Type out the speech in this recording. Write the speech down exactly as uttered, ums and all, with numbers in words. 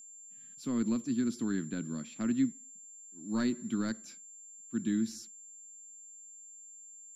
So I would love to hear the story of Dead Rush. How did you write, direct, produce,